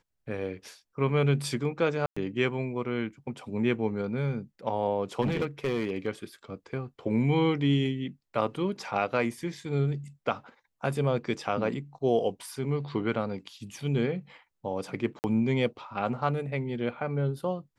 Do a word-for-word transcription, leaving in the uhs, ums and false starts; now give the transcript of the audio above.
예. 그러면은 지금까지 한 얘기해 본 거를 쪼끔 정리해 보면은 어 저는 네. 이렇게 얘기할 수 있을 것 같아요. 동물이라도 자아가 있을 수는 있다. 하지만 그 자아가 음. 있고 없음을 구별하는 기준을 어 자기 본능에 반하는 행위를 하면서